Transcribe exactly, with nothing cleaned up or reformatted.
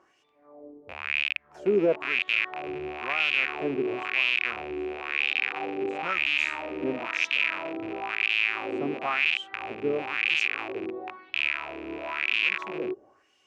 Through that winter, Ryan attended his wild girls. The snuggies mended snow. Sometimes the girl would kiss him. When she left,